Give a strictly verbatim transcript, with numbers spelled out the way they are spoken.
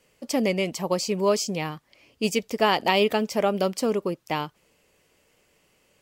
천에는 저것이 무엇이냐? 이집트가 나일강처럼 넘쳐흐르고 있다.